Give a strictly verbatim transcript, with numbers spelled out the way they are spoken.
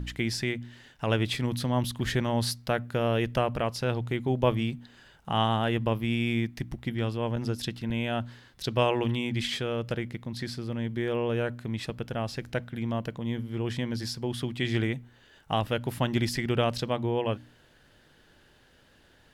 casey, ale většinou, co mám zkušenost, tak je ta práce hokejkou baví a je baví ty puky vyhazovat ven ze třetiny a třeba loni, když tady ke konci sezony byl jak Míša Petrásek, tak Klíma, tak oni vyloženě mezi sebou soutěžili a jako fandili si, kdo dá třeba gól.